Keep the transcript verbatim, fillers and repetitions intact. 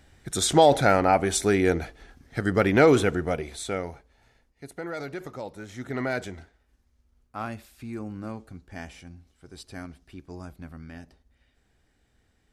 It's a small town, obviously, and everybody knows everybody, so it's been rather difficult, as you can imagine. I feel no compassion for this town of people I've never met.